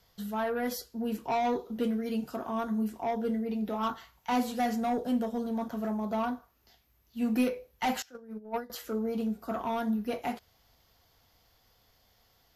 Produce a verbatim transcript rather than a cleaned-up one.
virus. We've all been reading Quran, we've all been reading dua. As you guys know, in the holy month of Ramadan, you get extra rewards for reading Quran. You get extra